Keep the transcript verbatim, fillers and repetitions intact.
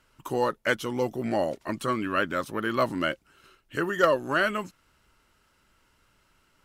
caught at your local mall. I'm telling you, right? That's where they love them at. Here we go. Random